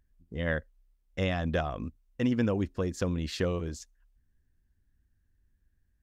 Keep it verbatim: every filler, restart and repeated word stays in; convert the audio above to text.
there. And, um, and even though we've played so many shows,